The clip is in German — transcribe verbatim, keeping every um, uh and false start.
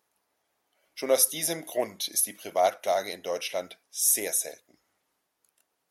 Schon aus diesem Grund ist die Privatklage in Deutschland sehr selten.